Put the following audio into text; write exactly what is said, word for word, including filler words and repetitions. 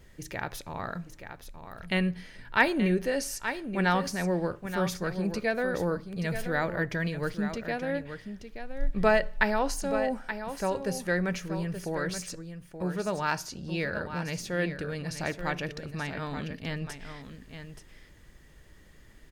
these gaps are. These gaps are. And I knew and this I knew when Alex and I were wor- first working were together, or working you know, together, throughout or, our journey you know, working together. Working together. But I also, but I also felt this very much reinforced, very much reinforced over the last year the last when I started doing a side project of my own, and. And